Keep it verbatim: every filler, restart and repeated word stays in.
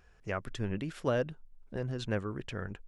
The opportunity fled and has never returned.